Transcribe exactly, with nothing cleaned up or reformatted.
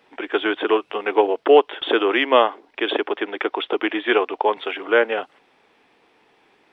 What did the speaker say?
prikazuje celotno njegovo pot vse do Rima, kjer se je potem nekako stabiliziral do konca življenja.